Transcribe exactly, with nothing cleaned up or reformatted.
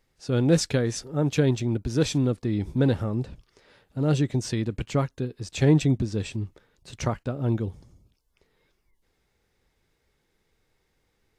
So in this case, I'm changing the position of the minute hand, and as you can see, the protractor is changing position to track that angle.